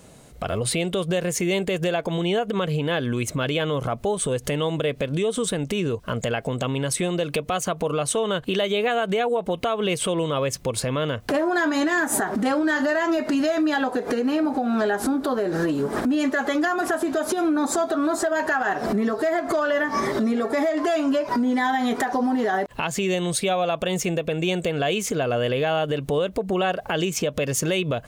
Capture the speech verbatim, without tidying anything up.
Para los cientos de residentes de la comunidad marginal Luis Mariano Raposo, este nombre perdió su sentido ante la contaminación del que pasa por la zona y la llegada de agua potable solo una vez por semana. Es una amenaza de una gran epidemia lo que tenemos con el asunto del río. Mientras tengamos esa situación, nosotros no se va a acabar ni lo que es el cólera, ni lo que es el dengue, ni nada en esta comunidad. Así denunciaba la prensa independiente en la isla la delegada del Poder Popular Alicia Pérez Leiva,